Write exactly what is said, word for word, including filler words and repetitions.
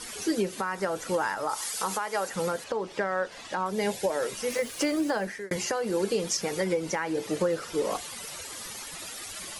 自己发酵出来了，然后发酵成了豆汁儿。然后那会儿其实真的是稍有点钱的人家也不会喝。